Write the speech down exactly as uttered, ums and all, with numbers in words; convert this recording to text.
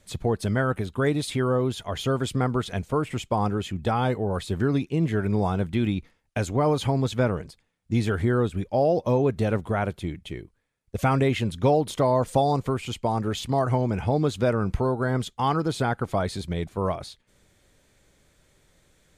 supports America's greatest heroes, our service members and first responders who die or are severely injured in the line of duty, as well as homeless veterans. These are heroes we all owe a debt of gratitude to. The Foundation's Gold Star, Fallen First Responders, Smart Home, and Homeless Veteran programs honor the sacrifices made for us.